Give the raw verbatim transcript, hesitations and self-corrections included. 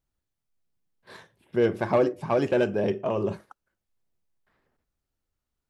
في في حوالي في حوالي ثلاث دقايق اه والله.